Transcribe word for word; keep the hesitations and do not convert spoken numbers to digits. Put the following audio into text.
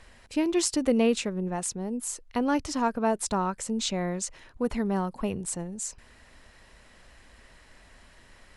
She understood the nature of investments and liked to talk about stocks and shares with her male acquaintances.